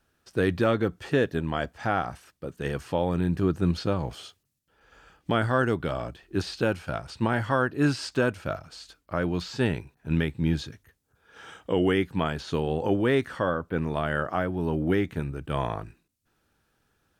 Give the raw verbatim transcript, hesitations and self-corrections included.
They dug a pit in my path, but they have fallen into it themselves. My heart, O God, is steadfast. My heart is steadfast. I will sing and make music. Awake, my soul. Awake, harp and lyre. I will awaken the dawn.